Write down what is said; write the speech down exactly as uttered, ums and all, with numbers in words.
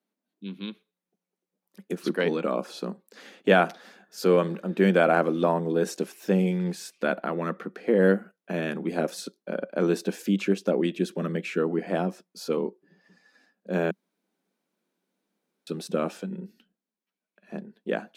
Mm-hmm. If we pull it off. So yeah, so I'm I'm doing that. I have a long list of things that I want to prepare, and we have a, a list of features that we just want to make sure we have. So uh, some stuff and and yeah,